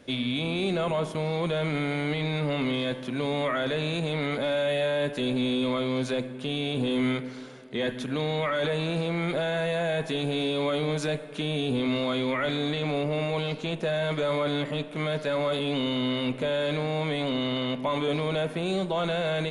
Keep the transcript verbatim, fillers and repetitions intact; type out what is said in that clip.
رسولا منهم يتلو عليهم آياته ويزكيهم يتلو عليهم آياته ويزكيهم ويعلمهم الكتاب والحكمة وإن كانوا من قبل لفي ضلال